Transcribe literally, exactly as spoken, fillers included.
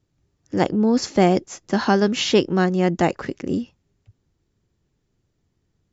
Like most fads the Harlem Shake mania died quickly.